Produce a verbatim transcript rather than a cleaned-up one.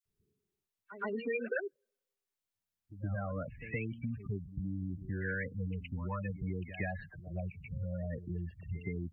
Are you doing good? Well, uh, thank you for being here, and if one of your guests like Tara is today